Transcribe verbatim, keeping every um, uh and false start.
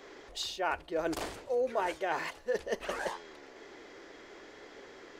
Shotgun. Oh my god.